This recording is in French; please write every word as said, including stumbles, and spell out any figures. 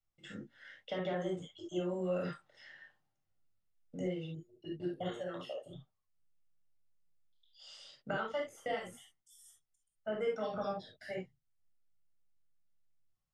et tout, qu'à regarder des vidéos, euh, des vidéos de d'autres personnes en fait. Bah en fait, ça, ça dépend comment tu le fais.